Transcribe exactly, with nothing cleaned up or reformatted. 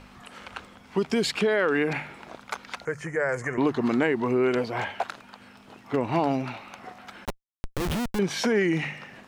with this carrier. Let you guys get a look at my neighborhood as I go home. As you can see,